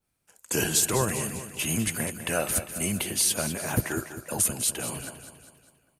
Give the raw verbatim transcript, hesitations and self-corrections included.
The historian James Grant Duff named his son after Elphinstone.